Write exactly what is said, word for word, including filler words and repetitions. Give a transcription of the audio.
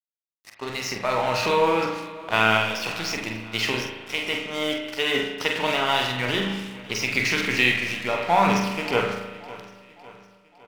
je connaissais pas grand-chose. Euh, surtout, c'était des choses très techniques, très, très tournées à l'ingénierie. Et c'est quelque chose que j'ai, que j'ai dû apprendre. Et ce qui fait que